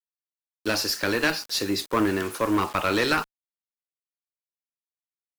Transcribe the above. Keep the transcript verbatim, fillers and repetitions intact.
Las escaleras se disponen en forma paralela